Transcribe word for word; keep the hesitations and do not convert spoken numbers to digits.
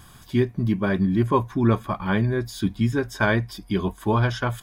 Hier hielten die beiden Liverpooler Vereine zu dieser Zeit ihre Vorherrschaft